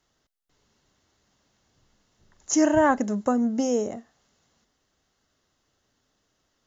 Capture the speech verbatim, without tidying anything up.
теракт в бомбее